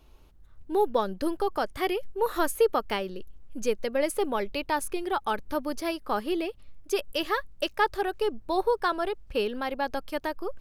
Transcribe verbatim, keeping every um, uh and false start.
ମୋ ବନ୍ଧୁଙ୍କ କଥାରେ ମୁଁ ହସିପକାଇଲି, ଯେତେବେଳେ ସେ ମଲ୍ଟିଟାସ୍କିଂର ଅର୍ଥ ବୁଝାଇ କହିଲେ ଯେ ଏହା ଏକାଥରକେ ବହୁ କାମରେ ଫେଲ୍ ମାରିବା ଦକ୍ଷତାକୁ